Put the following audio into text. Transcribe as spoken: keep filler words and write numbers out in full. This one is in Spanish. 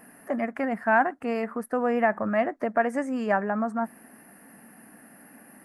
Tener que dejar, que justo voy a ir a comer. ¿Te parece si hablamos más?